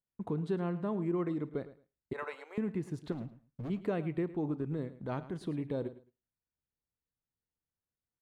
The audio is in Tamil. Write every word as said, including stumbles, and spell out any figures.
கொஞ்ச நாள் தான் உயிரோடு இருப்பேன். என்னோட இம்யூனிட்டி சிஸ்டம் வீக் ஆகிட்டே போகுதுன்னு டாக்டர் சொல்லிட்டாரு.